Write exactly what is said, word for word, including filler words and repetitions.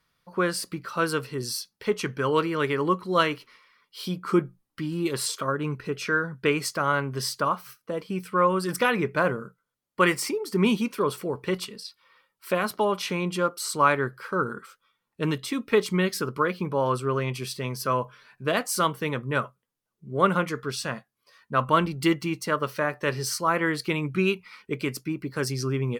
because of his pitchability. Like, it looked like he could be a starting pitcher based on the stuff that he throws. It's got to get better, but it seems to me he throws four pitches: fastball, changeup, slider, curve. And the two pitch mix of the breaking ball is really interesting. So that's something of note, one hundred percent. Now, Bundy did detail the fact that his slider is getting beat. It gets beat because he's leaving it